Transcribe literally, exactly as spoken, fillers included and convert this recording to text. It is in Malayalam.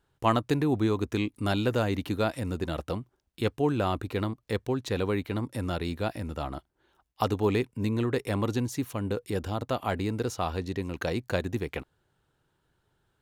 പണത്തിന്റെ ഉപയോഗത്തിൽ നല്ലതായിരിക്കുക എന്നതിനർത്ഥം എപ്പോൾ ലാഭിക്കണം, എപ്പോൾ ചെലവഴിക്കണം എന്നറിയുക എന്നതാണ്, അതുപോലെ നിങ്ങളുടെ എമർജൻസി ഫണ്ട് യഥാർത്ഥ അടിയന്തര സാഹചര്യങ്ങൾക്കായി കരുതി വെക്കണം.